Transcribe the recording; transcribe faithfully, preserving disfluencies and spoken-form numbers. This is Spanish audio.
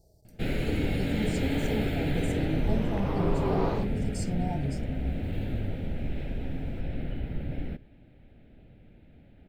Definiciones semejantes se encuentran en los respectivos diccionarios.